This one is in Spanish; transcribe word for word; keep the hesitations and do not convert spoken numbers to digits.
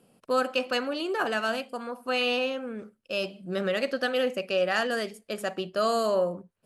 porque fue muy lindo, hablaba de cómo fue, mm, eh, me imagino que tú también lo viste, que era lo del el sapito